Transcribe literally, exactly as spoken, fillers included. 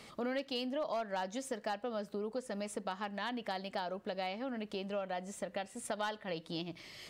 उन्होंने केंद्र और राज्य सरकार पर मजदूरों को समय से बाहर ना निकालने का आरोप लगाया है। उन्होंने केंद्र और राज्य सरकार से सवाल खड़े किए हैं।